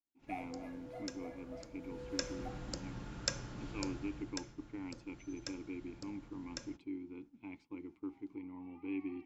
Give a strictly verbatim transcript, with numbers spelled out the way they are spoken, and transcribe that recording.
and then we go ahead and schedule surgery from there. It's always difficult for parents after they've had a baby home for a month or two that acts like a perfectly normal baby